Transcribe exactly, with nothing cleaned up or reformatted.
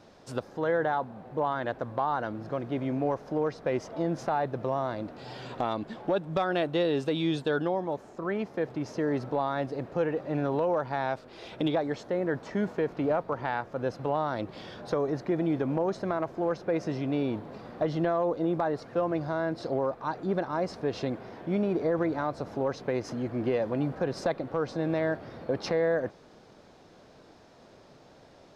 The flared out blind at the bottom is going to give you more floor space inside the blind. Um, what Barnett did is they used their normal three fifty series blinds and put it in the lower half, and you got your standard two fifty upper half of this blind. So it's giving you the most amount of floor space as you need. As you know, anybody that's filming hunts or even ice fishing, you need every ounce of floor space that you can get. When you put a second person in there, a chair,